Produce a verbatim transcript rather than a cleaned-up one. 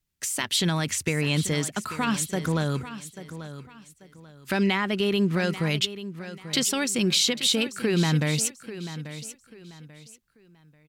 Exceptional experiences across the globe. From navigating brokerage to sourcing ship-shape crew members,